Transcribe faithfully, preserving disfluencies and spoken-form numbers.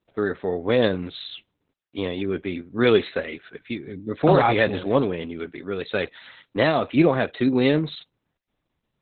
three or four wins, you know, you would be really safe. If you before, oh, if you had just one win, you would be really safe. Now, if you don't have two wins,